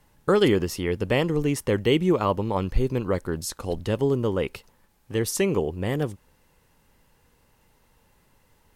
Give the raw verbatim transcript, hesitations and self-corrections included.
Earlier this year, the band released their debut album on Pavement Records called Devil in the Lake. Their single, Man of